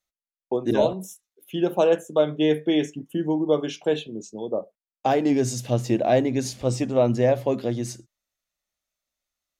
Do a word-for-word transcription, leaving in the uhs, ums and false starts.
Und ja. sonst viele Verletzte beim D F B. Es gibt viel, worüber wir sprechen müssen, oder? Einiges ist passiert. Einiges ist passiert. War ein sehr erfolgreiches